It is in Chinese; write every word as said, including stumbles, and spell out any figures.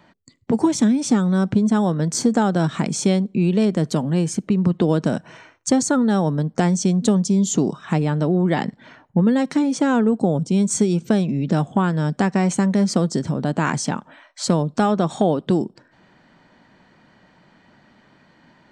不过想一想呢，平常我们吃到的海鲜、鱼类的种类是并不多的，加上呢我们担心重金属、海洋的污染。我们来看一下，如果我今天吃一份鱼的话呢，大概三根手指头的大小，手刀的厚度，